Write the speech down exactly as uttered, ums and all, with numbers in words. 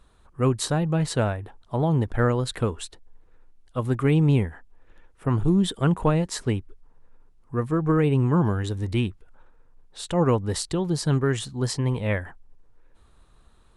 rode side by side along the perilous coast of the grey mere, from whose unquiet sleep reverberating murmurs of the deep startled the still December's listening air.